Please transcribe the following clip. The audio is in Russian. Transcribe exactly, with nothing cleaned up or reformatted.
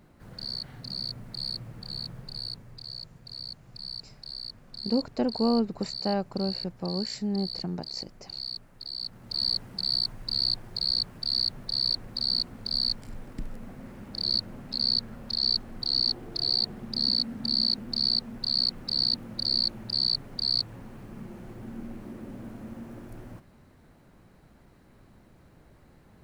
доктор голод густая кровь и повышенные тромбоциты